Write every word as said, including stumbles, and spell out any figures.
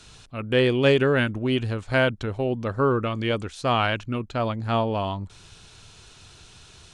A day later and we'd have had to hold the herd on the other side, no telling how long.